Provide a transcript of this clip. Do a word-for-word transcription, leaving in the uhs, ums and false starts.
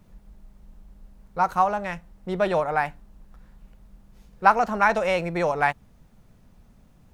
รักเขาแล้วไงมีประโยชน์อะไรรักแล้วทำร้ายตัวเองมีประโยชน์อะไร